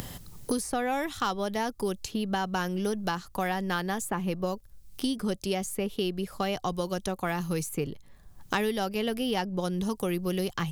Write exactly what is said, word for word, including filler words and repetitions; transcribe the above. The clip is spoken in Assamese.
ওচৰৰ সাৱদা কোঠী বা বাংলোত বাস কৰা নানা চাহেবক কি ঘটি আছে সেই বিষয়ে অৱগত কৰা হৈছিল আৰু লগে লগে ইয়াক বন্ধ কৰিবলৈ আহিছিল।